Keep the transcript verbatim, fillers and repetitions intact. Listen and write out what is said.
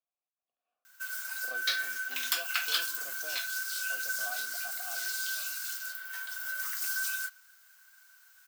Roedden nhw'n gwylio ffilm ryfedd oedd ymlaen am awr.